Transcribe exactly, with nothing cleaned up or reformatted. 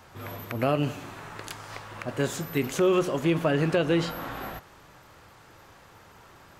Und dann hat das den Service auf jeden Fall hinter sich.